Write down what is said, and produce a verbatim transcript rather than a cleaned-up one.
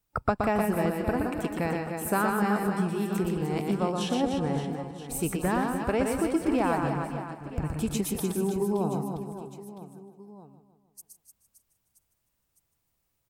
Показывает практика, самое удивительное и волшебное всегда происходит рядом, практически за углом.